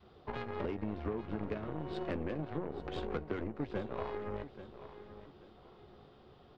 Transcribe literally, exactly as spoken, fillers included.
Ladies' robes and gowns and men's robes for thirty percent off.